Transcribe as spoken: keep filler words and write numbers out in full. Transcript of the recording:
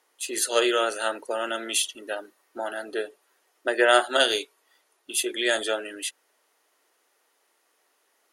چیزهایی را از همکارانم میشنیدم مانند مگر احمقی؟ این شکلی انجام نمیشه.